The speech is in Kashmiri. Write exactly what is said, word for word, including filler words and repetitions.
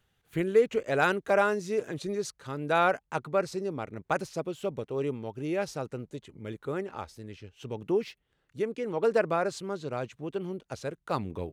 فنلے چھُ اعلان کران زِ أمۍ سٕنٛدِس خانٛدار اکبر سٕنٛدِ مرنہٕ پتہٕ سپٕز سۄ بطور موگلیہ سلطنتٕچ ملکہ آسنہٕ نِش سُبکدوش، ییٚمہِ کِنۍ مۄغل دربارس منٛز راجپوتن ہُنٛد اثر کم گوٚو۔